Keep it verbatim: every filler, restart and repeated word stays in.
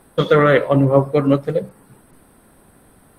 ସେତେବେଳେ ଅନୁଭବ କରୁନଥିଲେ।